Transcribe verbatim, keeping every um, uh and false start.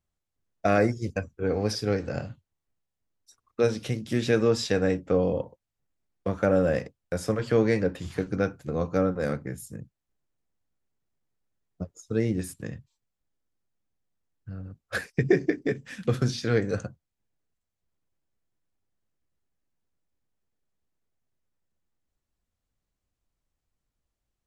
ああ、いいな、それ面白いな。同じ研究者同士じゃないとわからない。その表現が的確だってのがわからないわけですね。あ、それいいですね。うん、面白いな。